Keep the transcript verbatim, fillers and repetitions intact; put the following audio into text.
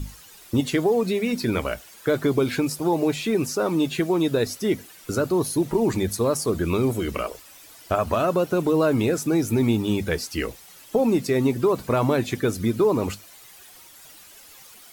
Ничего удивительного, как и большинство мужчин, сам ничего не достиг, зато супружницу особенную выбрал. А баба-то была местной знаменитостью. Помните анекдот про мальчика с бидоном,